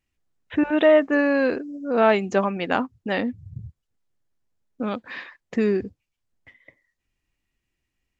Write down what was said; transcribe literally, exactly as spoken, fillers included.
드레드가 인정합니다. 네. 어, 드,